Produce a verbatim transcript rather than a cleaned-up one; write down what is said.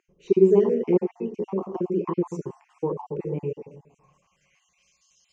She examined every detail of the outside for opening.